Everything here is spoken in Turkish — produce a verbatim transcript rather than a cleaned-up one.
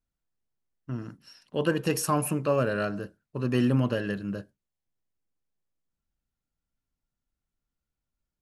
Hmm. O da bir tek Samsung'da var herhalde. O da belli modellerinde.